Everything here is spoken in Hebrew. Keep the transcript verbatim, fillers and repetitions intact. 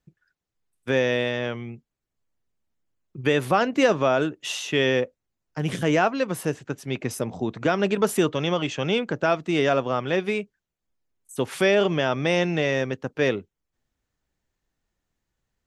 ו... והבנתי אבל שאני חייב לבסס את עצמי כסמכות. גם נגיד בסרטונים הראשונים, כתבתי אייל אברהם לוי, סופר, מאמן, מטפל.